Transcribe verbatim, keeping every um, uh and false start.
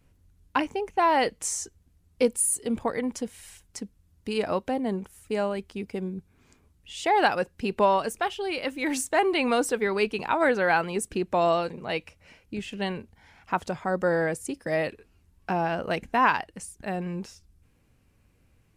I think that it's important to f- to be open and feel like you can share that with people, especially if you're spending most of your waking hours around these people. Like, you shouldn't have to harbor a secret uh, like that. And